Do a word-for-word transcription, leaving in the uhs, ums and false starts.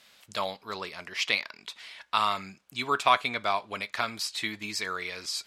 don't really understand. Um, you were talking about when it comes to these areas,